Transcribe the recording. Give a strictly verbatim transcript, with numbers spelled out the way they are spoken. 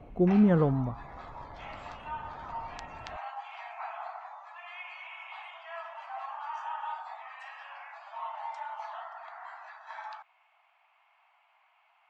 กูไม่มีอารมณ์ว่ะ